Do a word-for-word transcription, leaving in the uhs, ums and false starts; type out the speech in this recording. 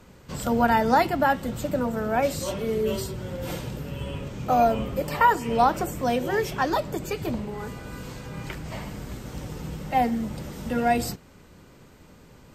So what I like about the chicken over rice is um, it has lots of flavors. I like the chicken more and the rice.